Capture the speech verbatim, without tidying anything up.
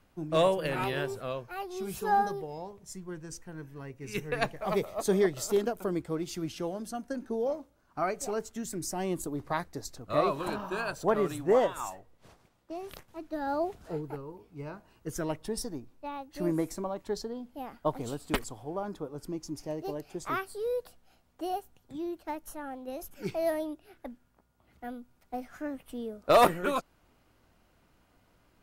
Oh, and yes, oh. Should we show him the ball? See where this kind of like is hurting? Yeah. Okay, so here, you stand up for me, Cody. Should we show him something cool? All right, so let's do some science that we practiced, okay? Oh, look at this, What Cody. is this? Wow. This a dough. Oh, dough, yeah. It's electricity. Yeah, Should we make some electricity? Yeah. Okay, let's do it. So hold on to it. Let's make some static this, electricity. As you this, you touch on this, and um, it hurts you. Oh. It hurts.